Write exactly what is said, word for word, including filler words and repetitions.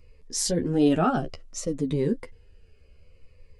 "Certainly it ought," said the Duke.